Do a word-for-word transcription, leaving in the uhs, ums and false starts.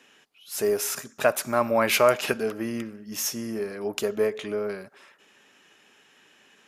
c'est pratiquement moins cher que de vivre ici euh, au Québec, là.